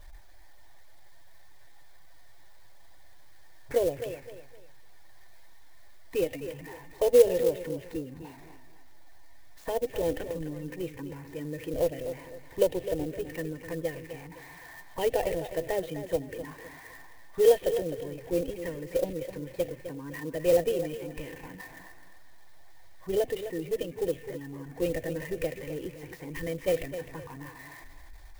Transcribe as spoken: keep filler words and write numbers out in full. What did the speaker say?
Prologi. Tietenkin. Ovi oli ruostunut kiinni. Saavuttuaan Apunnoon Kristanlaatian mökin ovelle, loputtoman pitkän matkan jälkeen, aika erosta täysin zombina. Willasta tuntui, kuin isä olisi onnistunut jekuttamaan häntä vielä viimeisen kerran. Willa pystyi hyvin kuvittelemaan, kuinka tämä hykerteli itsekseen hänen selkänsä takana,